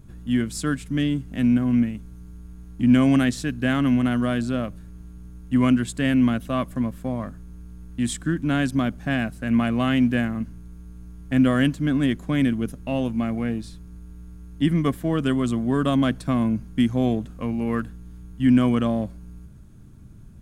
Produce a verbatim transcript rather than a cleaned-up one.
You have searched me and known me. You know when I sit down and when I rise up. You understand my thought from afar. You scrutinize my path and my lying down, and are intimately acquainted with all of my ways. Even before there was a word on my tongue, behold, O Lord, you know it all.